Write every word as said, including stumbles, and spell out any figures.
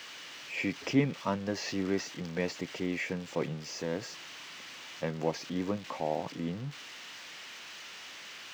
she came under serious investigation for incest and was even called in